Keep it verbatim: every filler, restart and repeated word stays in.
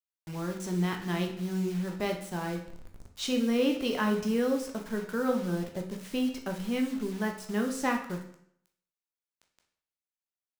And that night, kneeling at her bedside, she laid the ideals of her girlhood at the feet of him who lets no sacrifice.